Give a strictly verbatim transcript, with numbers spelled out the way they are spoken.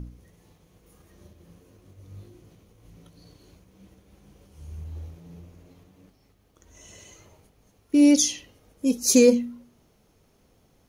bir, iki,